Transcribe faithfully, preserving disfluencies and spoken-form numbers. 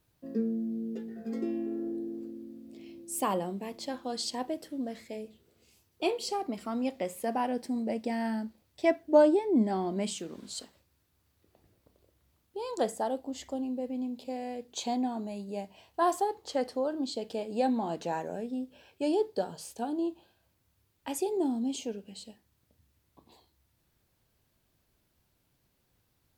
سلام بچه ها، شبتون بخیر. امشب میخوام یه قصه براتون بگم که با یه نامه شروع میشه. این قصه رو گوش کنیم ببینیم که چه نامه‌ایه و اصلا چطور میشه که یه ماجرایی یا یه داستانی از یه نامه شروع بشه.